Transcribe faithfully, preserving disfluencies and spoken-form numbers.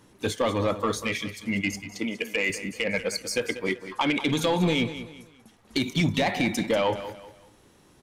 the struggles that First Nations communities continue to face in Canada specifically. I mean, it was only a few decades ago